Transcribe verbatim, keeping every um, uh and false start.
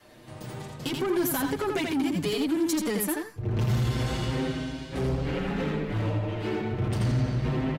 ఇప్పుడు నువ్వు సంతకం పెట్టింది దేని గురించో తెలుసా?